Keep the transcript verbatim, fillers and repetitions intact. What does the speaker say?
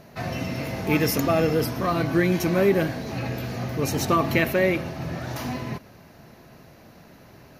Eat us a bite of this fried green tomato. Whistle Stop Cafe.